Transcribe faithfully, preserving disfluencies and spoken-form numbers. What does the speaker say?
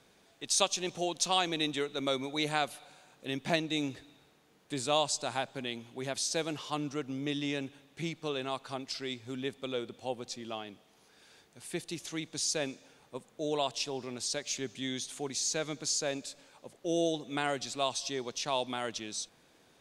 It's such an important time in India at the moment. We have an impending disaster happening. We have seven hundred million people in our country who live below the poverty line. fifty-three percent of all our children are sexually abused. forty-seven percent of all marriages last year were child marriages.